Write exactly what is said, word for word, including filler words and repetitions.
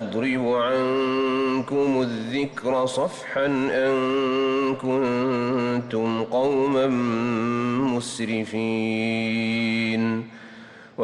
نضرب عنكم الذكر صفحا أن كنتم قوما مسرفين